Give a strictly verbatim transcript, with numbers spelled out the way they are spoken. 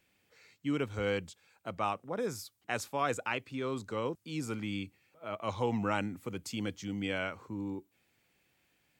You would have heard about what is, as far as I P Os go, easily a, a home run for the team at Jumia, who